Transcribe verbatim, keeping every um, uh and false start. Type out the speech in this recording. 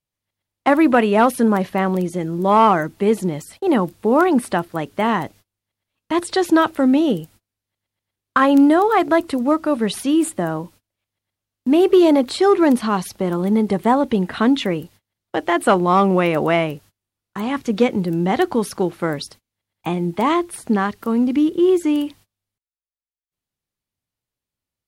Everybody else in my family's in law or business, you know, boring stuff like that. That's just not for me. I know I'd like to work overseas, though. Maybe in a children's hospital in a developing country, but that's a long way away. I have to get into medical school first, and that's not going to be easy.